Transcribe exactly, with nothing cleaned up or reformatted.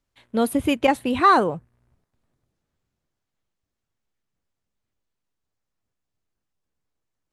No sé si te has fijado.